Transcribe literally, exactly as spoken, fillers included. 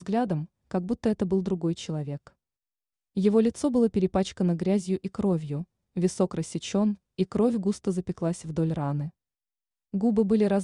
взглядом, как будто это был другой человек. Его лицо было перепачкано грязью и кровью, висок рассечен, и кровь густо запеклась вдоль раны. Губы были разбиты.